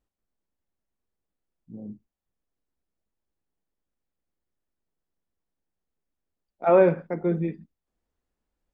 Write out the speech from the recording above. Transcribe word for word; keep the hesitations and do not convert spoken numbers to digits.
Mm. Ah ouais, à cause du...